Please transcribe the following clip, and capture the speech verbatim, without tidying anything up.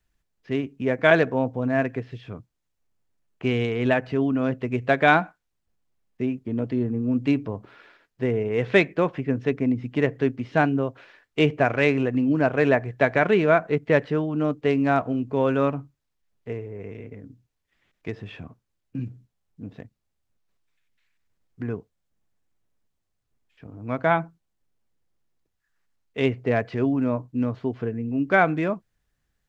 ¿sí? Y acá le podemos poner, qué sé yo, que el hache uno este que está acá, ¿sí? Que no tiene ningún tipo de efecto. Fíjense que ni siquiera estoy pisando esta regla, ninguna regla que está acá arriba. Este hache uno tenga un color, eh, qué sé yo, no sé, blue. Yo vengo acá. Este hache uno no sufre ningún cambio.